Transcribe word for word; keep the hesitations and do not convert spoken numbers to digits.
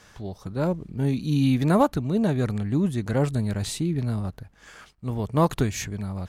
плохо, да. Ну и виноваты мы, наверное, люди, граждане России виноваты. Ну вот, ну а кто еще виноват?